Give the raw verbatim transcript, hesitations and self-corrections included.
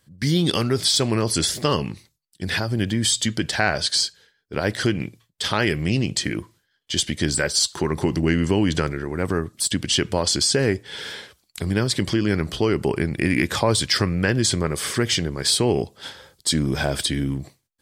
being under someone else's thumb and having to do stupid tasks that I couldn't tie a meaning to just because that's quote unquote the way we've always done it or whatever stupid shit bosses say. I mean, I was completely unemployable, and it, it caused a tremendous amount of friction in my soul to have to